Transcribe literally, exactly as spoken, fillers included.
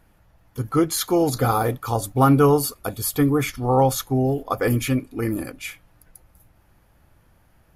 The Good Schools Guide calls Blundell's a distinguished rural school of ancient lineage.